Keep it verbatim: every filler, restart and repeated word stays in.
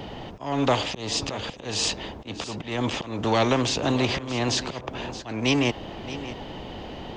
aandag vestig is die probleem van dwelms in die gemeenskap, maar nie net nie net